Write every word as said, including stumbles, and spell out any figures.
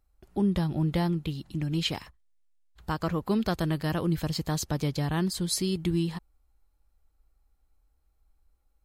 undang-undang di Indonesia. Pakar Hukum Tata Negara Universitas Padjadjaran Susi Dwi